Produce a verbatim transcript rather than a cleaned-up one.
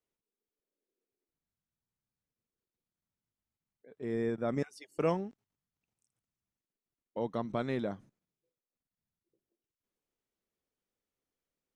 Eh, Damián Cifrón o Campanella.